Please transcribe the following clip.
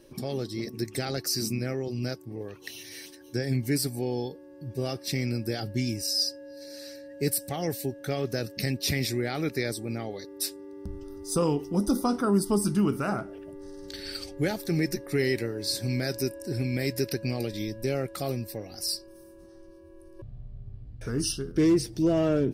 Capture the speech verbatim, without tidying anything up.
the galaxy's neural network, the invisible blockchain in the abyss. It's powerful code that can change reality as we know it. So, what the fuck are we supposed to do with that? We have to meet the creators who made the, who made the technology. They are calling for us. Spaceship. Space blood.